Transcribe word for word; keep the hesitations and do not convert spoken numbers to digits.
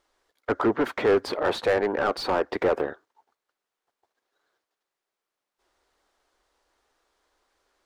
A group of kids are standing outside together.